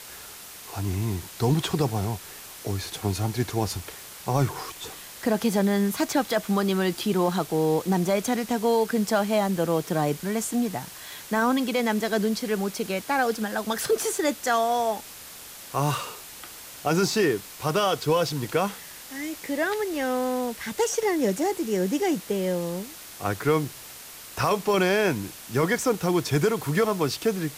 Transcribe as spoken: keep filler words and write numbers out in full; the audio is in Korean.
아니, 너무 쳐다봐요. 어디서 저런 사람들이 들어와서. 아이고 참. 그렇게 저는 사채업자 부모님을 뒤로 하고 남자의 차를 타고 근처 해안도로 드라이브를 했습니다. 나오는 길에 남자가 눈치를 못 채게 따라오지 말라고 막 손짓을 했죠. 아, 안선 씨 바다 좋아하십니까? 아이, 그러면요. 바다 싫어하는 여자들이 어디가 있대요. 아, 그럼 다음번엔 여객선 타고 제대로 구경 한번 시켜드릴게요.